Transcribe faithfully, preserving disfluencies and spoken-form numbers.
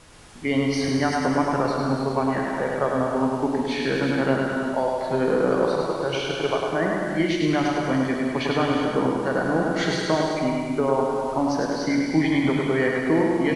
Więc miasto ma teraz umocowanie prawne, aby kupić ten teren od osoby też prywatnej. Jeśli miasto będzie w posiadaniu tego terenu, przystąpi do koncepcji, później do projektu.